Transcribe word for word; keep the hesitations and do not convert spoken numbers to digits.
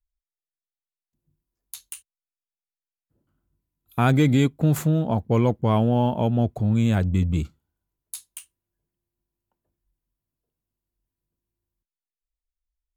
Agége kún fún ọ̀pọ̀lọpọ̀ àwọn ọmọkùnrin agbègbè.